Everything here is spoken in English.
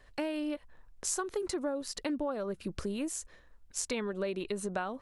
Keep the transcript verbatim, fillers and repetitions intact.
A something to roast and boil, if you please," stammered Lady Isabel.